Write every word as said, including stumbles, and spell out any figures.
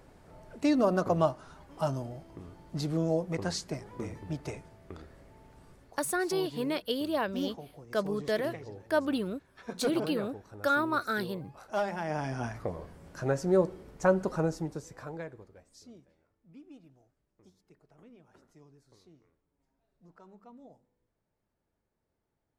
っていうのはなんかまああの自分をメタ視点で見てअसांजे हिन एरिया में कबूतर कबड़ियूं झिड़कियूं काम आहिनिはいはいはいはい悲しみをちゃんと悲しみとして考えることが必要ビビリも生きていくためには必要ですしムカムカも